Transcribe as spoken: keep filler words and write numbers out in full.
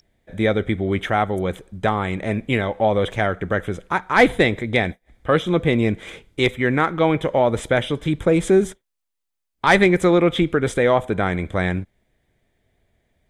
the other people we travel with dine, and, you know, all those character breakfasts. I, I think, again, personal opinion, if you're not going to all the specialty places, I think it's a little cheaper to stay off the dining plan.